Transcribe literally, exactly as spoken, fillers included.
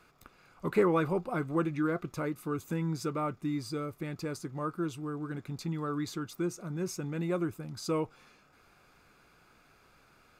Okay, well, I hope I've whetted your appetite for things about these uh, fantastic markers, where we're going to continue our research this on this and many other things. So